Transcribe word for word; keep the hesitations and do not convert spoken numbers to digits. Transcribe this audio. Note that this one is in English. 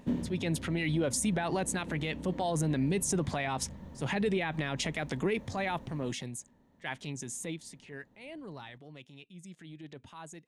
this weekend's premier U F C bout. Let's not forget, football is in the midst of the playoffs, so head to the app now, check out the great playoff promotions. DraftKings is safe, secure, and reliable, making it easy for you to deposit